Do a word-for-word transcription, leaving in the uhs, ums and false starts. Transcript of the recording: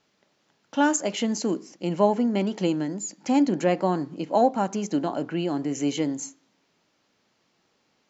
class action suits involving many claimants tend to drag on if all parties do not agree on decisions